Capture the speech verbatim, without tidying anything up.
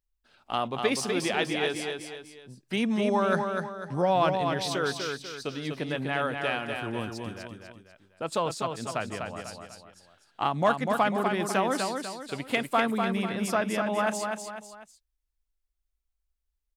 Uh, but, basically, uh, but basically the idea is, is, is be more, more broad, broad in your search, search so that you so can then narrow it down, down if you're willing to do that. Do that. That's all that's all inside the M L S. Uh, market uh, to find motivated sellers. sellers. So if you can't so find what you need inside the M L S,